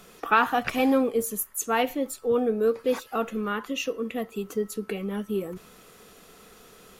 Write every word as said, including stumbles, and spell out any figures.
Spracherkennung ist es zweifelsohne möglich, automatische Untertitel zu generieren.